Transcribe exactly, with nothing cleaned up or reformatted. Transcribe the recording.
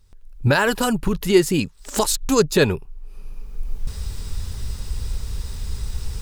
Marathon పూర్తి చేసి first వచ్చాను.